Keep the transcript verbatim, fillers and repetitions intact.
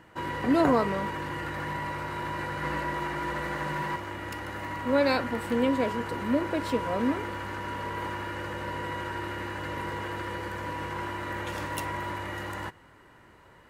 le rhum. Voilà, pour finir, j'ajoute mon petit rhum.